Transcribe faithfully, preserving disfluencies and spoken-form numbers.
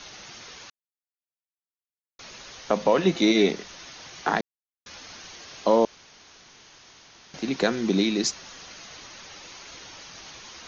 طب بقول لك ايه، عايز اه لي كام بلاي ليست